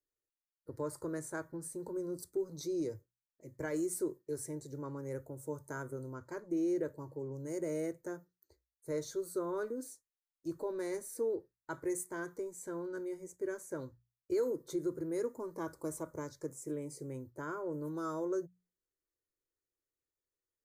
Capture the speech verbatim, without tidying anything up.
Eu posso começar com cinco minutos por dia. Para isso, eu sento de uma maneira confortável numa cadeira, com a coluna ereta, fecho os olhos e começo a prestar atenção na minha respiração. Eu tive o primeiro contato com essa prática de silêncio mental numa aula